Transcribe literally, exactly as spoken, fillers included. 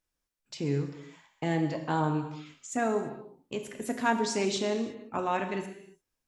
too. And um, so it's it's a conversation. A lot of it is